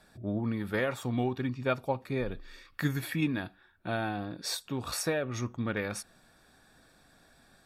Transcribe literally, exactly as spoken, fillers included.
o universo ou uma outra entidade qualquer que defina uh, se tu recebes o que mereces,